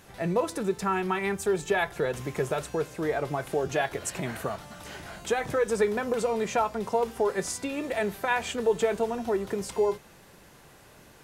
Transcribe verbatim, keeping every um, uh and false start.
And most of the time, my answer is Jack Threads, because that's where three out of my four jackets came from. Jack Threads is a members-only shopping club for esteemed and fashionable gentlemen where you can score